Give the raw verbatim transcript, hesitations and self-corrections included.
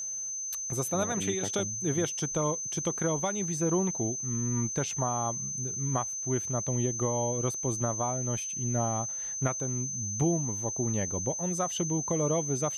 Zastanawiam no, się jeszcze, taka... wiesz, czy to, czy to kreowanie wizerunku mm, też ma, ma wpływ na tą jego rozpoznawalność i na, na ten boom wokół niego, bo on zawsze był kolorowy, zawsze